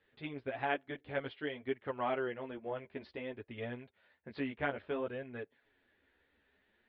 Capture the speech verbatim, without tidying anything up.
teams that had good chemistry and good camaraderie, and only one can stand at the end. And so you kind of fill it in that